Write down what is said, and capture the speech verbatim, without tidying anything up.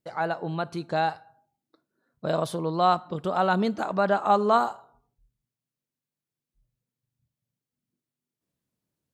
ala ummatika. Wahai Rasulullah, berdoalah minta kepada Allah